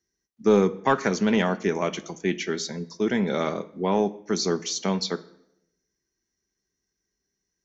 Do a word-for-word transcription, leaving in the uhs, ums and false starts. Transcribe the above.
The park has many archaeological features, including a well-preserved stone circle.